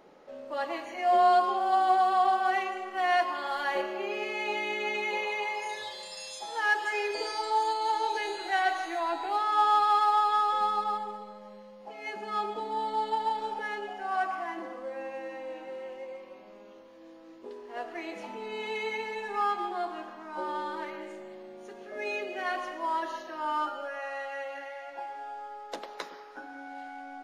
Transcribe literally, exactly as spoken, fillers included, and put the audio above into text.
But if your voice that I hear, every moment that you're gone, is a moment dark and gray. Every tear a mother cries, supreme that's washed away.